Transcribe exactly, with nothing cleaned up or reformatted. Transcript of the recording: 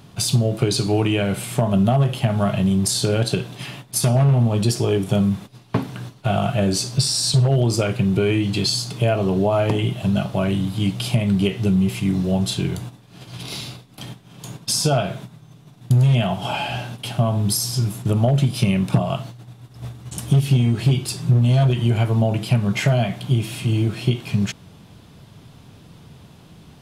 a small piece of audio from another camera and insert it. So I normally just leave them uh, as small as they can be, just out of the way, and that way you can get them if you want to. So now comes the multicam part. If you hit, now that you have a multi-camera track, if you hit control